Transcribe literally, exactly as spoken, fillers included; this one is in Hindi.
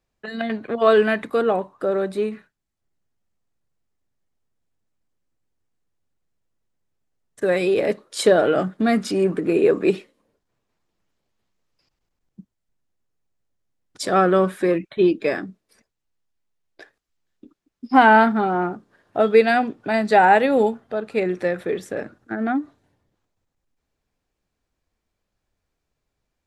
वॉलनट वॉलनट को लॉक करो जी। सही है, चलो मैं जीत गई अभी। चलो फिर ठीक है। हाँ हाँ, अभी ना मैं जा रही हूँ, पर खेलते हैं फिर से, है ना।